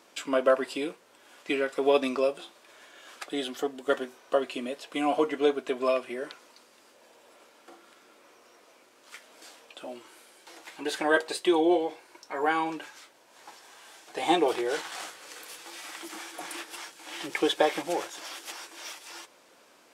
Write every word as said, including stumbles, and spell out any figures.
for my barbecue. These are like the welding gloves. I use them for grabbing barbecue mitts. But you don't hold your blade with the glove here. So I'm just going to wrap the steel wool around the handle here and twist back and forth.